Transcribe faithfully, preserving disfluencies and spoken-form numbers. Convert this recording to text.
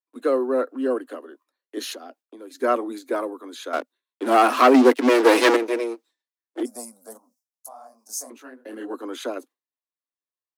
we covered, we already covered it. His shot. You know, he's got to he's got to work on his shot. You know, I highly recommend that him and Denny they they, they find the same trainer and they work on the shots.